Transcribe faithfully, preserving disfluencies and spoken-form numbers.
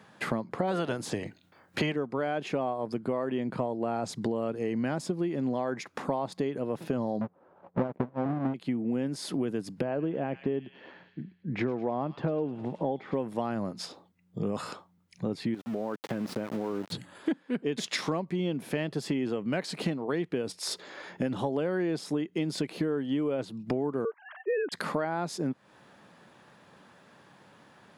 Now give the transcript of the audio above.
Trump presidency. Peter Bradshaw of The Guardian called Last Blood a massively enlarged prostate of a film that can only make you wince with its badly acted geronto ultra-violence. Ugh. Let's use more ten-cent words. Its Trumpian fantasies of Mexican rapists and hilariously insecure U S border. It's crass and